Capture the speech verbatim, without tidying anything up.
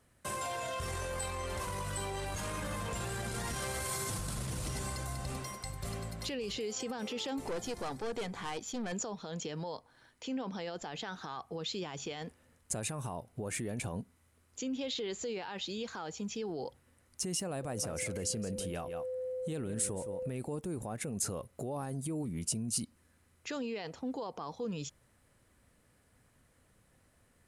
这里是希望之声国际广播电台新闻纵横节目，听众朋友早上好，我是雅贤。早上好，我是袁成。今天是四月二十一号星期五。接下来半小时的新闻提要。耶伦说，美国对华政策国安优于经济。众议院通过保护女性。